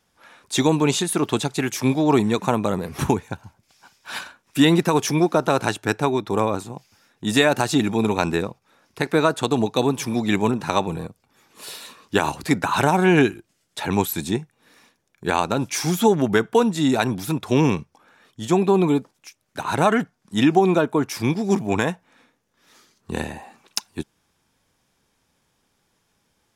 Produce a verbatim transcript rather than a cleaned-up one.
직원분이 실수로 도착지를 중국으로 입력하는 바람에 뭐야. 비행기 타고 중국 갔다가 다시 배 타고 돌아와서 이제야 다시 일본으로 간대요. 택배가 저도 못 가본 중국, 일본은 다 가보네요. 야, 어떻게 나라를 잘못 쓰지? 야, 난 주소 뭐 몇 번지 아니 무슨 동 이 정도는 그래 나라를 일본 갈 걸 중국으로 보내? 예.